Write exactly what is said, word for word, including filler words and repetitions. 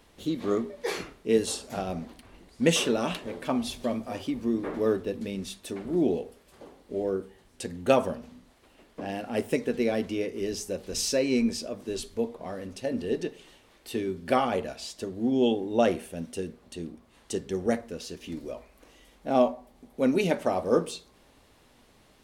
Hebrew is um, Mishalah. It comes from a Hebrew word that means to rule or to govern. And I think that the idea is that the sayings of this book are intended to guide us, to rule life, and to, to, to direct us, if you will. Now, when we have Proverbs,